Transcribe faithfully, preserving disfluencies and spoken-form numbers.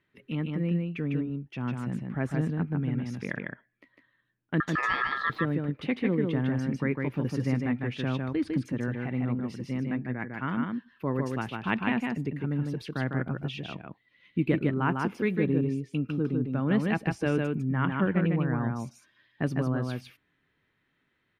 Anthony Dream Johnson, president of the Manosphere. Until you're feeling particularly generous and grateful for the Suzanne Benkler Show, please consider heading over to suzannebenkler.com forward slash podcast and becoming a subscriber of the show. You get, you get lots, lots of free goodies, including bonus episodes not heard anywhere else, as well as